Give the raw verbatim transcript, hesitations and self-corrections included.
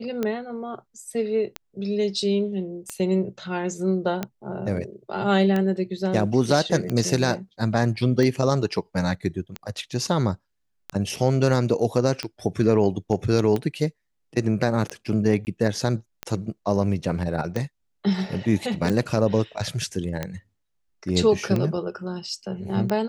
bilinmeyen ama sevebileceğin hani senin tarzında Evet. e, ailende de güzel Ya bu zaten pişirebileceğin bir mesela yer. yani ben Cunda'yı falan da çok merak ediyordum açıkçası ama hani son dönemde o kadar çok popüler oldu popüler oldu ki dedim ben artık Cunda'ya gidersem tadını alamayacağım herhalde. E, büyük ihtimalle kalabalıklaşmıştır yani diye Çok düşündüm. kalabalıklaştı. Hı Yani hı. ben